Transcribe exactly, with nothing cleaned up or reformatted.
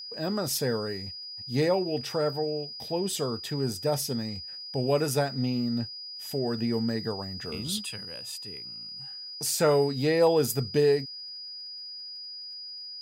emissary, Yale will travel closer to his destiny. But what does that mean for the Omega Rangers? Interesting. So Yale is the big